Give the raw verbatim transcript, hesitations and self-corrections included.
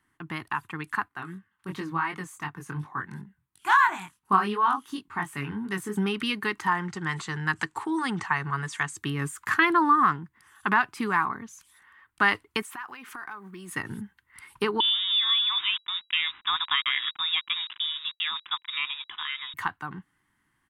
a bit after we cut them, which is why this step is important. Got it! While you all keep pressing, this is maybe a good time to mention that the cooling time on this recipe is kind of long, about two hours. But it's that way for a reason. It will cut them.